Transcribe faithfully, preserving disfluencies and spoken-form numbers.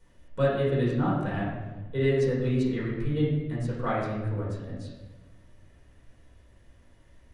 But if it is not that, it is at least a repeated and surprising coincidence.